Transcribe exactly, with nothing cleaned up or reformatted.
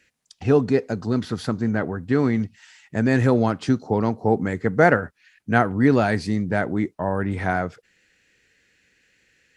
he'll get a glimpse of something that we're doing, and then he'll want to quote unquote make it better, not realizing that we already have